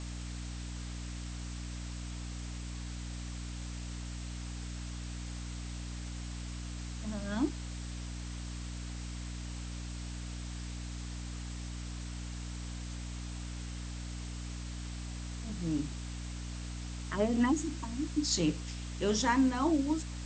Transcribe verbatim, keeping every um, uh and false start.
Aham. Uhum. Aí nessa parte, eu já não uso